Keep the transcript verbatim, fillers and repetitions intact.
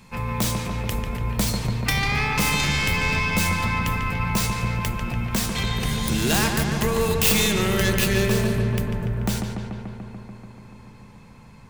Like a broken record.